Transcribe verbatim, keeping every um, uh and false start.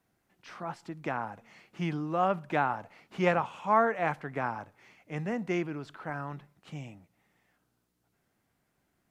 trusted God. He loved God. He had a heart after God. And then David was crowned king.